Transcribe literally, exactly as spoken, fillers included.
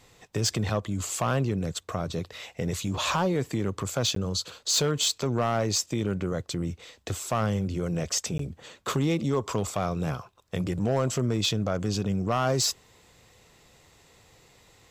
This can help you find your next project, and if you hire theater professionals, search the Rise Theater directory to find your next team. Create your profile now and get more information by visiting Rise